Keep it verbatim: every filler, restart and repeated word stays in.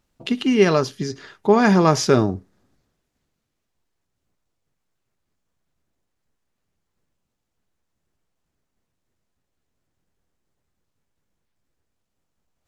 O que que elas fizeram? Qual é a relação?